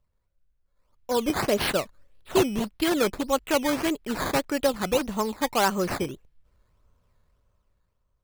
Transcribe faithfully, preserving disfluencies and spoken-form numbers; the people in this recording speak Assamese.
অবিশ্বাস্য, সেই বিত্তীয় নথিপত্ৰবোৰ যেন ইচ্ছাকৃতভাৱে ধ্বংস কৰা হৈছিল।